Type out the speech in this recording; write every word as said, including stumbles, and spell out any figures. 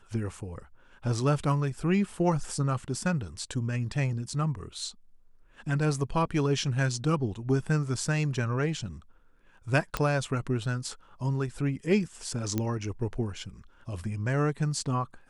therefore, has left only three-fourths enough descendants to maintain its numbers. And as the population has doubled within the same generation, that class represents only three-eighths as large a proportion of the American stock